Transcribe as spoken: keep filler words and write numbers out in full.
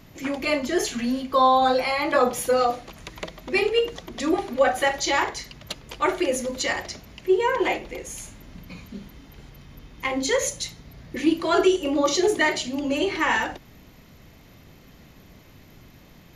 You can just recall and observe. When we do WhatsApp chat or Facebook chat, we are like this. And just recall the emotions that you may have